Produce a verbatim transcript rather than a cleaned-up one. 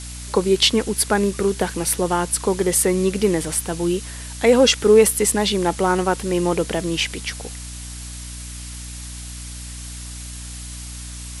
Jako věčně ucpaný průtah na Slovácko, kde se nikdy nezastavují a jehož průjezd si snažím naplánovat mimo dopravní špičku.